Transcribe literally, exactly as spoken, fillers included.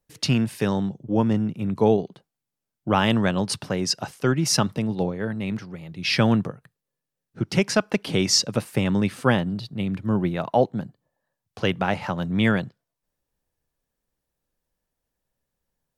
fifteen film Woman in Gold. Ryan Reynolds plays a thirty-something lawyer named Randy Schoenberg, who takes up the case of a family friend named Maria Altman, played by Helen Mirren.